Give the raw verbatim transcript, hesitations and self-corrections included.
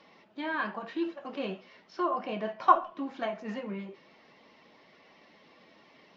Yeah, got three. Okay, so okay, the top two flags, is it red?